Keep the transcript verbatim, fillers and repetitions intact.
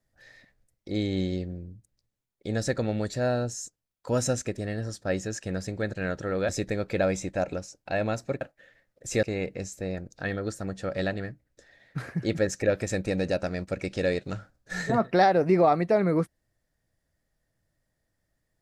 Y, y no sé, como muchas cosas que tienen esos países que no se encuentran en otro lugar, sí tengo que ir a visitarlos. Además, porque sí que este, a mí me gusta mucho el anime y pues creo que se entiende ya también por qué quiero ir, ¿no? No, claro, digo, a mí también me gusta.